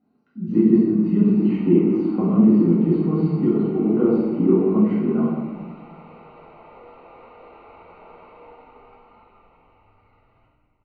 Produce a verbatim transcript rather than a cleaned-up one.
Sie distanzierte sich stets vom Antisemitismus ihres Bruders Georg von Spinner.